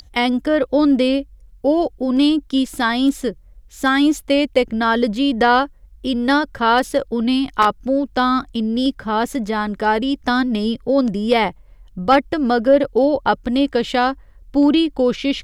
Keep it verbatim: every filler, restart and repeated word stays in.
anchor होंदे ओह् उ'नें की साइंस साइंस ते टैक्नालोजी दा इन्ना खास उ'नें आपूं तां इन्नी खास जानकारी तां नेईं होंदी ऐ बट मगर ओह् अपने कशा पूरी कोशिश